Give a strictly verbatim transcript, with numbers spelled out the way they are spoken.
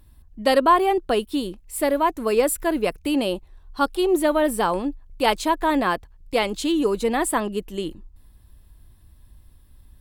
दरबाऱ्यांपैकी सर्वात वयस्कर व्यक्तीने हकीमजवळ जाऊन त्याच्या कानात त्यांची योजना सांगितली.